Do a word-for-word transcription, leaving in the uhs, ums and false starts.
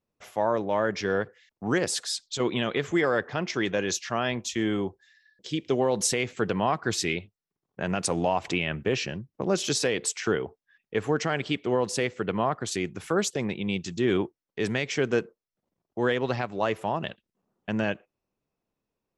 far larger risks. So, you know, if we are a country that is trying to keep the world safe for democracy, and that's a lofty ambition, but let's just say it's true. If we're trying to keep the world safe for democracy, the first thing that you need to do is make sure that we're able to have life on it, and that